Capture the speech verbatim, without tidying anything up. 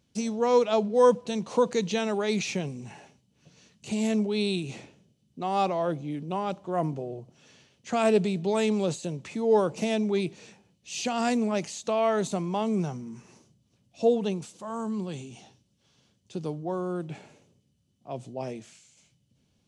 He wrote, a warped and crooked generation. Can we not argue, not grumble, try to be blameless and pure? Can we shine like stars among them, holding firmly to the word of life?